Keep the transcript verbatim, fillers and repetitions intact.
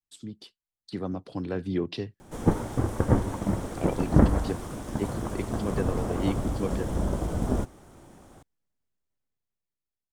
SMIC qui va m'apprendre la vie, ok? Alors écoute-moi bien. Écoute, écoute-moi bien dans l'oreille, écoute-moi bien.